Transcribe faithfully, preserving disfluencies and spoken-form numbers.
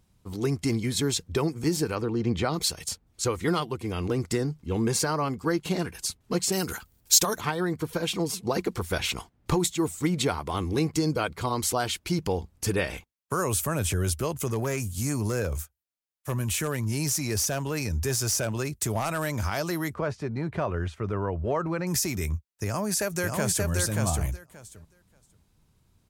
Of LinkedIn users don't visit other leading job sites. So if you're not looking on LinkedIn, you'll miss out on great candidates like Sandra. Start hiring professionals like a professional. Post your free job on linkedin dot com slash people today. Burrow's furniture is built for the way you live. From ensuring easy assembly and disassembly to honoring highly requested new colors for their award-winning seating, they always have their customers in mind.